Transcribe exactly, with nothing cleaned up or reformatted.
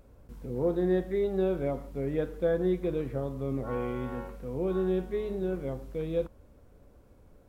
تهود نبين وقت يتاني كده شادن عيد تهود نبين وقت يت